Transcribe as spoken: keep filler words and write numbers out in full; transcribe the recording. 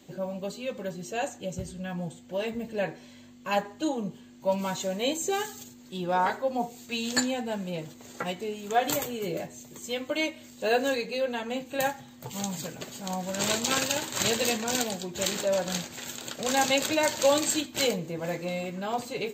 El jamón cocido procesás y haces una mousse. Podés mezclar atún con mayonesa y va como piña también. Ahí te di varias ideas. Siempre tratando de que quede una mezcla. Vamos a hacerlo. Vamos a poner la manga. Ya tenés manga con cucharita de batón. Una mezcla consistente para que no se...